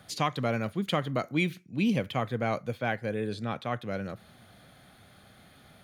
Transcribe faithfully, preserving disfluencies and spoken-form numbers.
it's talked about enough. We've talked about we've we have talked about the fact that it is not talked about enough.